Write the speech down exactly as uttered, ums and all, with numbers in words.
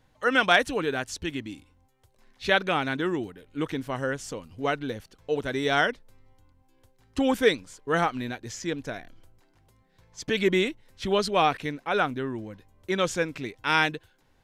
Remember, I told you that Spiggy B, she had gone on the road looking for her son who had left out of the yard. Two things were happening at the same time. Spiggy B, she was walking along the road innocently, and